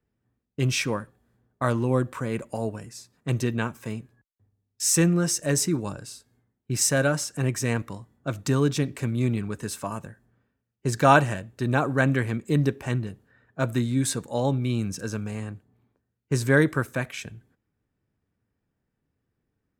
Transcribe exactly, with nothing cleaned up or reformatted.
In short, our Lord prayed always and did not faint. Sinless as he was, he set us an example of diligent communion with his Father. His Godhead did not render him independent of the use of all means as a man. His very perfection